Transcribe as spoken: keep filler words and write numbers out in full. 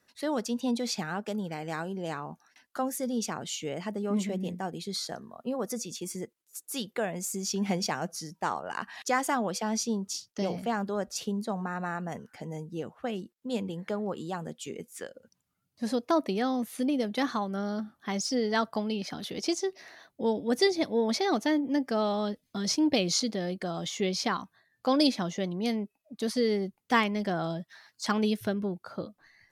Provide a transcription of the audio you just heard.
所以我今天就想要跟你来聊一聊公私立小学它的优缺点到底是什么、嗯、因为我自己其实自己个人私心很想要知道啦，加上我相信有非常多的听众妈妈们可能也会面临跟我一样的抉择，就说到底要私立的比较好呢还是要公立小学。其实我我之前我我现在有在那个呃新北市的一个学校公立小学里面就是带那个常理分部课，